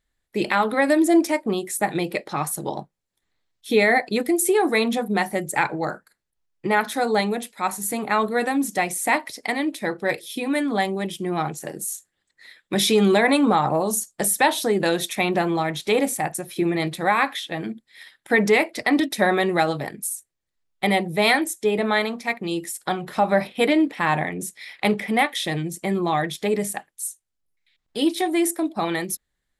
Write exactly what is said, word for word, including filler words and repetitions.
the algorithms and techniques that make it possible. Here, you can see a range of methods at work. Natural language processing algorithms dissect and interpret human language nuances. Machine learning models, especially those trained on large data sets of human interaction, predict and determine relevance. And advanced data mining techniques uncover hidden patterns and connections in large data sets. Each of these components